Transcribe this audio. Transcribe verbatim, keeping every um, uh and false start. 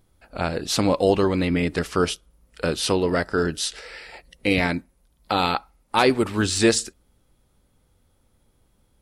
uh, somewhat older when they made their first uh, solo records. And uh, I would resist